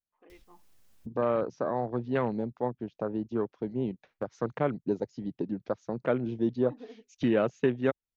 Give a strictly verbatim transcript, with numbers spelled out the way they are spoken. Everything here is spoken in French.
Ça dépend. Bah, ça en revient au même point que je t'avais dit au premier, une personne calme, les activités d'une personne calme, je vais dire, ce qui est assez bien.